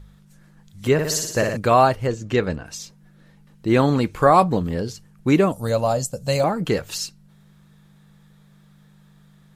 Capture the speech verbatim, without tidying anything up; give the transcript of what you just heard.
Gifts that God has given us. The only problem is we don't realize that they are gifts.